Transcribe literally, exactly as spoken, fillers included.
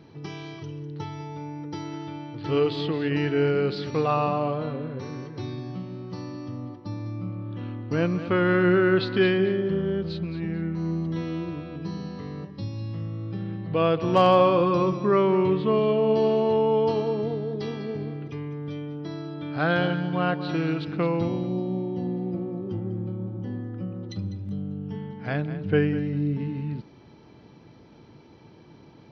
the sweetest flower, when first it's new, but love grows old and waxes cold and fades.